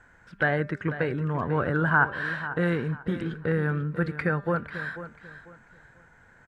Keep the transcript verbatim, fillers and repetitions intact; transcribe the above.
der er i det globale nord, hvor alle har øh, en bil, øh, hvor de kører rundt.